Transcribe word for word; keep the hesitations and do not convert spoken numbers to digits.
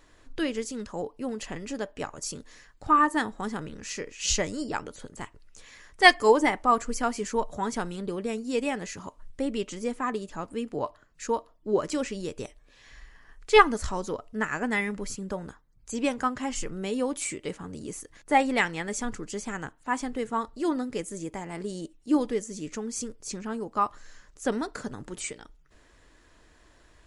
对着镜头用诚挚的表情夸赞黄晓明是神一样的存在。在狗仔爆出消息说黄晓明留恋夜店的时候， Baby 直接发了一条微博说我就是夜店。这样的操作哪个男人不心动呢？即便刚开始没有娶对方的意思，在一两年的相处之下呢，发现对方又能给自己带来利益，又对自己忠心，情商又高，怎么可能不娶呢？